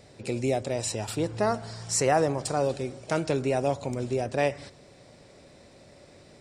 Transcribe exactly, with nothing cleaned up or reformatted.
Que el día tres sea fiesta. Se ha demostrado que tanto el día dos como el día tres